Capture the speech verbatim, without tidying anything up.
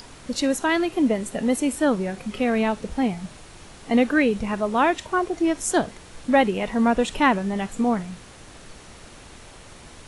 but she was finally convinced that Missy Sylvia could carry out the plan, and agreed to have a large quantity of soot ready at her mother's cabin the next morning.